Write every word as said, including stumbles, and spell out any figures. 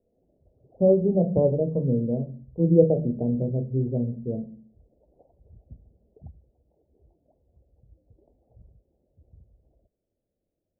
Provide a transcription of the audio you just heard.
Sols una pobra com ella podia patir tantes exigències.